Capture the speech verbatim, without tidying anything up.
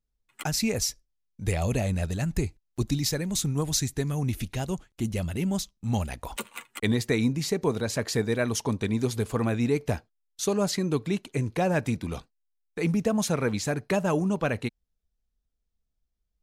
Así es. De ahora en adelante, utilizaremos un nuevo sistema unificado que llamaremos Mónaco. En este índice podrás acceder a los contenidos de forma directa, solo haciendo clic en cada título. Te invitamos a revisar cada uno para que